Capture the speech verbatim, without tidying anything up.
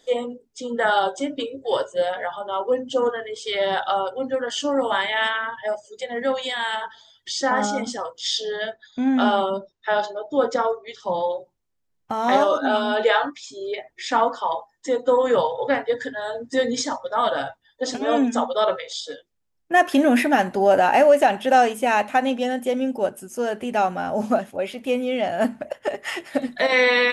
天津的煎饼果子，然后呢，温州的那些呃，温州的瘦肉丸呀，还有福建的肉燕啊，沙县啊，小吃，嗯，呃，还有什么剁椒鱼头，还有哦，呃凉皮、烧烤，这些都有。我感觉可能只有你想不到的，但是没有你找嗯，不到的美食。那品种是蛮多的。哎，我想知道一下，他那边的煎饼果子做的地道吗？我我是天津人。呃，